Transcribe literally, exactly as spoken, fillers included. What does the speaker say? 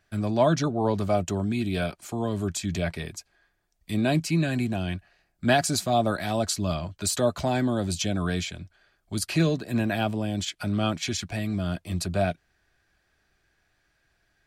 and the larger world of outdoor media for over two decades. In nineteen ninety-nine, Max's father, Alex Lowe, the star climber of his generation, was killed in an avalanche on Mount Shishapangma in Tibet.